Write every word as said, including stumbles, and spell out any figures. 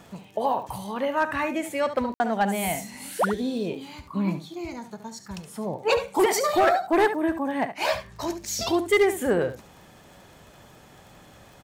お、これは買いですよと思ったのがね、スリー。これ綺麗だった、確かに。そう。え、こっちのこれこれこれこれ。え、こっち？こっちです。